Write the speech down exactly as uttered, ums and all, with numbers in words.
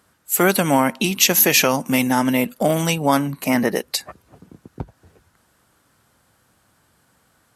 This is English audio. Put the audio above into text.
Furthermore, each official may nominate only one candidate.